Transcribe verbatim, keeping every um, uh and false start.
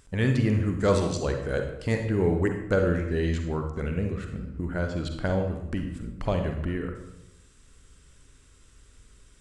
An Indian who guzzles like that can't do a whit better day's work than an Englishman who has his pound of beef and pint of beer.